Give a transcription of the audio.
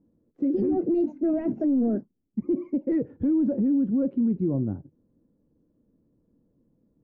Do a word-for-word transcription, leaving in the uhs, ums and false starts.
Teamwork makes the wrestling work. who was who was working with you on that?